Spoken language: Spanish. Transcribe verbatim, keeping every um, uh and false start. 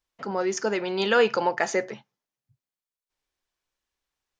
como disco de vinilo y como casete.